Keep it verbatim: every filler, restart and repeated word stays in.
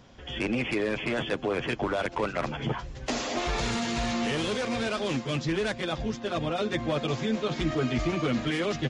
Sin incidencias se puede circular con normalidad. El Gobierno de Aragón considera que el ajuste laboral de cuatrocientos cincuenta y cinco empleos que